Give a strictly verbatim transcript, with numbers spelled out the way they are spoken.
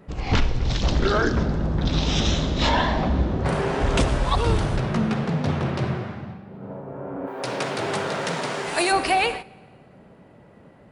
Are you okay?